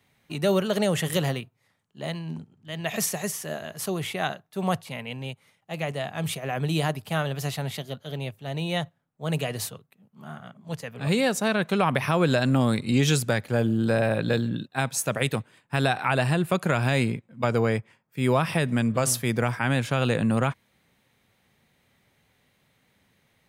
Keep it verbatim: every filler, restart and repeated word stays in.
يدور الأغنية ويشغلها لي، لأن لأن أحس أحس أسوي أشياء تو ماتش، يعني إني أقعد أمشي على العملية هذه كاملة بس عشان أشغل أغنية فلانية وأنا قاعد أسوق، ما متعب الوقت. هي صايرة كله عم بيحاول لأنه يجذبك لل للأبس تبعيته. هلا على هالفكرة هاي باي ذا واي في واحد من بس فيد راح عمل شغلة إنه راح